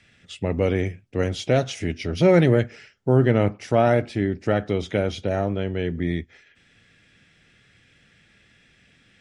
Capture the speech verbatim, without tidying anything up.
It's my buddy Dwayne Stats Future. So anyway, we're going to try to track those guys down. They may be